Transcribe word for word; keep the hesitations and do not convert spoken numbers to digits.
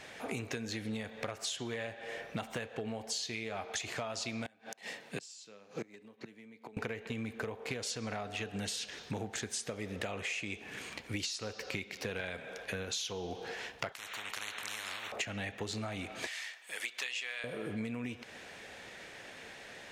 intenzivně pracuje na té pomoci a přicházíme s jednotlivými konkrétními kroky a jsem rád, že dnes mohu představit další výsledky, které jsou také konkrétní a občané poznají. Víte, že minulý